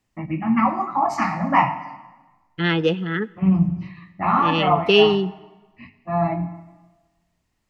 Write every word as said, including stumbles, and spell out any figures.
tại vì nó nấu nó khó xài lắm bạn. À vậy hả? Ừ. Đó, hèn rồi chi. À,